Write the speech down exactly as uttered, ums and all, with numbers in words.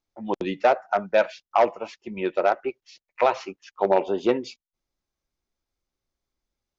comoditat envers altres quimioteràpics clàssics com els agents